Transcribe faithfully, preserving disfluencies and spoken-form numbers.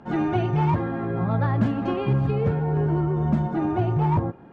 To make it, all I need is you.